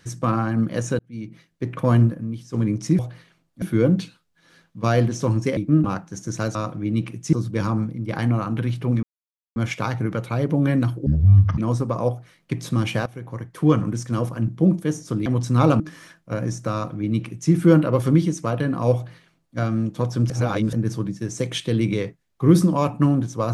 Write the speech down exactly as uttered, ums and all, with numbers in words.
ist bei einem Asset wie Bitcoin nicht so unbedingt zielführend, weil das doch ein sehr enger Markt ist. Das heißt, wenig Ziel. Also wir haben in die eine oder andere Richtung immer stärkere Übertreibungen nach oben. Genauso aber auch gibt es mal schärfere Korrekturen. Und das genau auf einen Punkt festzulegen, emotionaler äh, ist da wenig zielführend. Aber für mich ist weiterhin auch ähm, trotzdem das Ende so diese sechsstellige Größenordnung. Das war